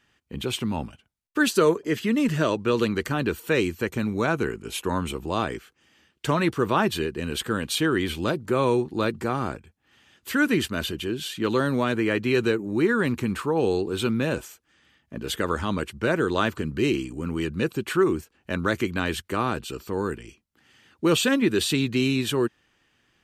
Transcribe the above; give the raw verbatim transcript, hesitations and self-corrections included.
in just a moment. First, though, if you need help building the kind of faith that can weather the storms of life, Tony provides it in his current series, Let Go, Let God. Through these messages, you'll learn why the idea that we're in control is a myth, and discover how much better life can be when we admit the truth and recognize God's authority. We'll send you the C Ds or